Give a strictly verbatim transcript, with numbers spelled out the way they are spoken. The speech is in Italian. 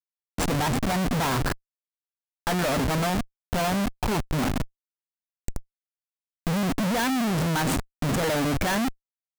Sebastian Bach, all'organo Tom Koopman. Jan Yilmaz Zelenka